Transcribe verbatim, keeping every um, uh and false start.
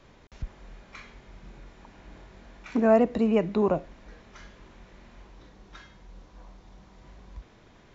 говори привет дура